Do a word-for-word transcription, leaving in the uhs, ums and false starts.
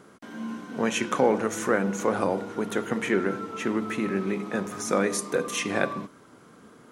When she called her friend for help with her computer, she repeatedly emphasized that she hadn't.